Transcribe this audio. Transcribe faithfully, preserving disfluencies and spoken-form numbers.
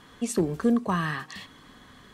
ที่สูงขึ้นกว่า